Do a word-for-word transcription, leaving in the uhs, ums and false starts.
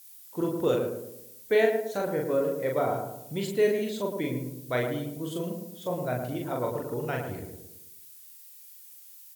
ग्रुपफोर, pad सार्भेफोर एबा mystery shopping बायदि गुसुं समगान्थि हाबाफोरखौ नागिर।